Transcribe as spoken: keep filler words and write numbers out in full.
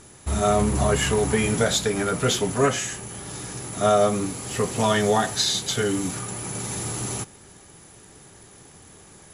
Um, I shall be investing in a bristle brush um, for applying wax to